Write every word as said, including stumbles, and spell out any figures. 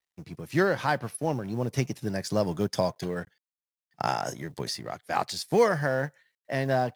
people. If you're a high performer and you want to take it to the next level, go talk to her. Uh, your Boise Rock vouches for her. And uh,